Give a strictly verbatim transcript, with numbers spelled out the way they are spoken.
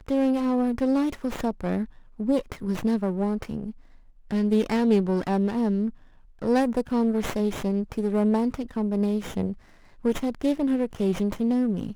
During our delightful supper, wit was never wanting, and the amiable M M led the conversation to the romantic combination which had given her occasion to know me.